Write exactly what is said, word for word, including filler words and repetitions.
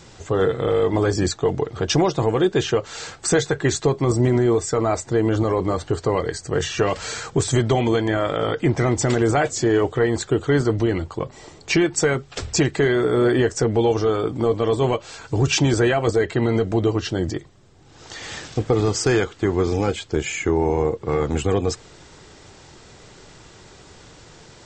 малайзійського Боїнга. Чи можна говорити, що все ж таки істотно змінилися настрої міжнародного співтовариства, що усвідомлення інтернаціоналізації української кризи виникло? Чи це тільки, як це було вже неодноразово, гучні заяви, за якими не буде гучних дій? Ну, перш за все, я хотів би зазначити, що міжнародна